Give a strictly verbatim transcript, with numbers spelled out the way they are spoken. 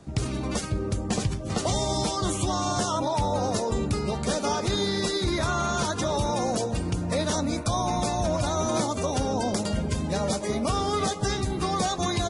Por su amor no quedaría yo, era mi corazón, y ahora que no la tengo la voy a